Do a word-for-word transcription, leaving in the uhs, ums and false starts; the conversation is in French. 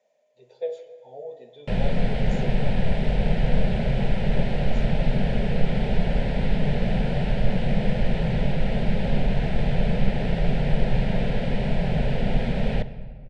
des trèfles en haut des deux grands